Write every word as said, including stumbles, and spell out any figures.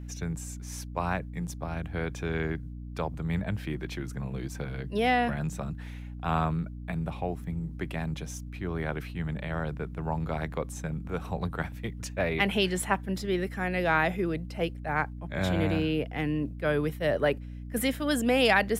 instance, spite inspired her to dob them in and fear that she was going to lose her yeah. grandson. Um, and the whole thing began just purely out of human error, that the wrong guy got sent the holographic tape. And he just happened to be the kind of guy who would take that opportunity uh, and go with it. Like, because if it was me, I'd just